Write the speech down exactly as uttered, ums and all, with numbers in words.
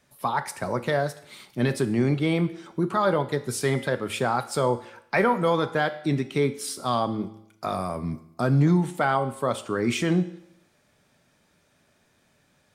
Fox telecast and it's a noon game, we probably don't get the same type of shot. So I don't know that that indicates um, um, a newfound frustration